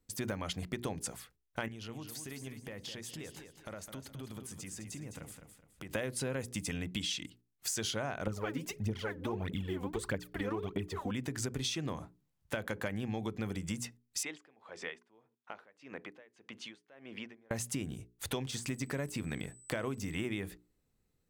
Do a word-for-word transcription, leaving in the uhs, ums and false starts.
домашних питомцев. Они живут в среднем пять-шесть лет, растут до двадцати сантиметров, питаются растительной пищей. В США разводить, держать дома или выпускать в природу этих улиток запрещено, так как они могут навредить сельскому хозяйству. Ахатина питается пятьюстами видами растений, в том числе декоративными, корой деревьев,